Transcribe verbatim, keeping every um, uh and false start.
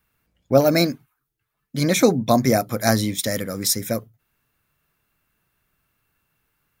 Well, I mean, the initial bumpy output, as you've stated, obviously felt